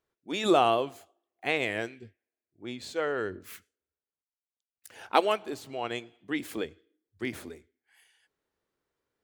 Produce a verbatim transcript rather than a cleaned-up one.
we love, and we serve. I want this morning, briefly, briefly,